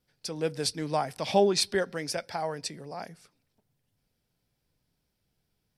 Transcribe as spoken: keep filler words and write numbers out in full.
to live this new life. The Holy Spirit brings that power into your life.